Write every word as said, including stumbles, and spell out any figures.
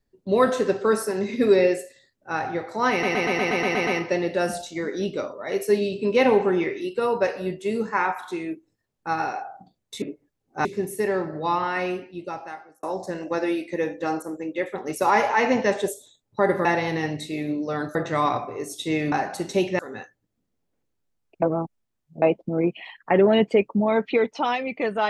more to the person who is uh, your client than it does to your ego, right? So you can get over your ego, but you do have to uh, to uh, consider why you got that result and whether you could have done something differently. So I, I think that's just part of that in and to learn. Our job is to uh, to take that from it. Right, Marie. I don't want to take more of your time because I